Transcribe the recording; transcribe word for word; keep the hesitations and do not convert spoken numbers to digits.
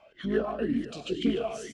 How on earth did you do this?